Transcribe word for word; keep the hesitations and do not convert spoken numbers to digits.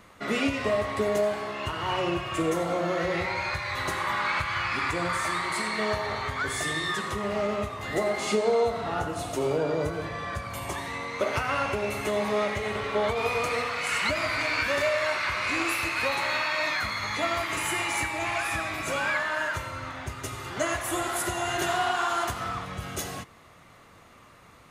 Be that girl I adore. You don't seem to know or seem to care what your heart is for. But I don't know her anymore. There's nothing there, used to cry. Conversation hasn't done. That's what's going on.